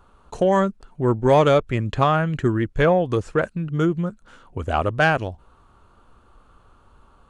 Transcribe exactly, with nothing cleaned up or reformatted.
Corinth were brought up in time to repel the threatened movement without a battle.